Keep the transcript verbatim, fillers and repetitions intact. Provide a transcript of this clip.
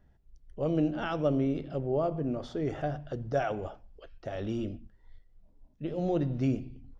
ومن أعظم أبواب النصيحة الدعوة والتعليم لأمور الدين.